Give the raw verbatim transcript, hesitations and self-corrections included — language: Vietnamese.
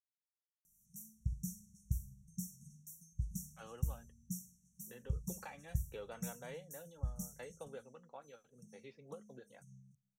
Ừ, đúng rồi. Để đội cũng canh á, kiểu gần gần đấy, nếu như mà thấy công việc nó vẫn có nhiều thì mình phải hy sinh bớt công việc nhỉ?